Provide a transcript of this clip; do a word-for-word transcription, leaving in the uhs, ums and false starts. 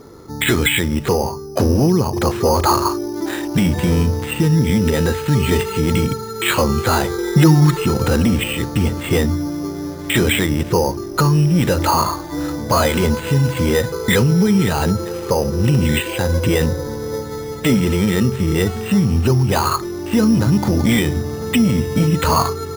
这是一座古老的佛塔，历经千余年的岁月洗礼，承载悠久的历史变迁。这是一座刚毅的塔，百炼千劫仍巍然耸立于山巅。地灵人杰尽优雅，江南古韵第一塔。